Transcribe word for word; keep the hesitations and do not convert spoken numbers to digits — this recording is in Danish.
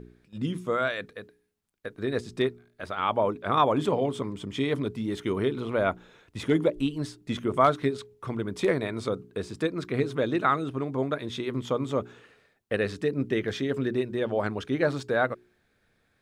lige før, at, at, at den assistent, altså arbejder, han arbejder lige så hårdt som, som chefen, og de skal jo helst være, de skal jo ikke være ens, de skal jo faktisk helst komplementere hinanden, så assistenten skal helst være lidt anderledes på nogle punkter end chefen, sådan så, at assistenten dækker chefen lidt ind der, hvor han måske ikke er så stærk.